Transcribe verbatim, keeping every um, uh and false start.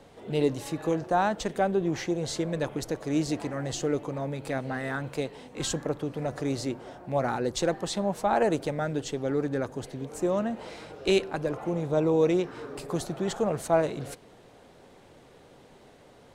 nelle difficoltà, cercando di uscire insieme da questa crisi che non è solo economica ma è anche e soprattutto una crisi morale. Ce la possiamo fare richiamandoci ai valori della Costituzione e ad alcuni valori che costituiscono il fare il